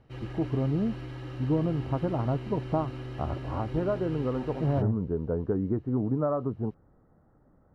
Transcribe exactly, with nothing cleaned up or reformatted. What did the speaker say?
있고 그러니 이거는 과세를 안 할 수가 없다. 아, 과세가 되는 거는 조금 네. 다른 문제입니다. 그러니까 이게 지금 우리나라도 지금